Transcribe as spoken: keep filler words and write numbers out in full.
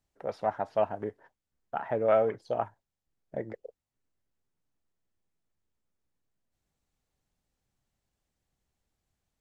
بسمعها الصراحة دي. لا حلوة أوي الصراحة. الج-